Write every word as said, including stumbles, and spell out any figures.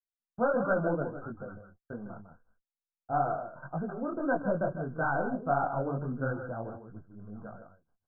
Well, there's no more than it could be, pretty much. Uh, I think it would have been okay back in the day, but I would have been very jealous with the Amigos.